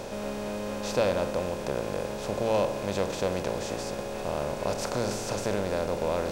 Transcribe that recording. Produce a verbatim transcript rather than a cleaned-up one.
したいなと思ってるんで、そこはめちゃくちゃ見てほしいですね。あの熱くさせるみたいなところある